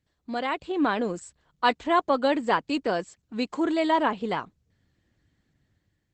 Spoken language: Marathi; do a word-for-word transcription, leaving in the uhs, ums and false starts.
मराठी माणूस अठरा पगड जातीतच विखुरलेला राहिला.